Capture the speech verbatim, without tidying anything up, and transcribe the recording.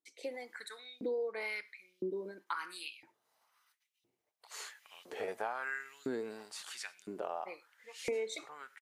치킨은 그 정도의 빈도는 아니에요. 어, 배달로는 시키지 않는다. 네, 그렇게 쉽... 그러면